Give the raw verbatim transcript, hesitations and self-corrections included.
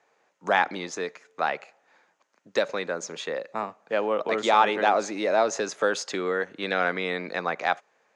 rap music, like definitely done some shit. Oh yeah, what, what like Yachty, that was yeah, that was his first tour. You know what I mean? And like after